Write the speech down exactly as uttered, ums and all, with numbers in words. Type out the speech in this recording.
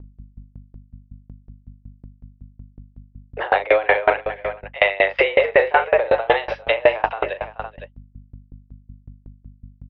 Ah, qué bueno, qué bueno, qué bueno, qué bueno. Eh, sí, es interesante, pero también es, es desgastante, desgastante.